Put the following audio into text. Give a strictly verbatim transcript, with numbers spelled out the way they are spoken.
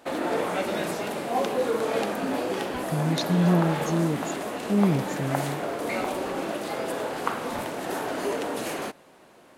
Конечно, молодец. Умница.